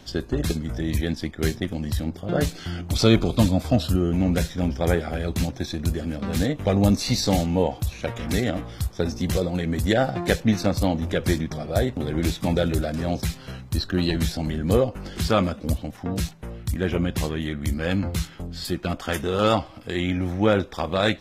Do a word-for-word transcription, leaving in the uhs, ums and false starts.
C'était comité hygiène, sécurité, conditions de travail. Vous savez pourtant qu'en France, le nombre d'accidents de travail a augmenté ces deux dernières années. Pas loin de six cents morts chaque année, hein. Ça se dit pas dans les médias. quatre mille cinq cents handicapés du travail. Vous avez vu le scandale de l'amiante, puisqu'il y a eu cent mille morts. Ça, Macron s'en fout. Il a jamais travaillé lui-même. C'est un trader et il voit le travail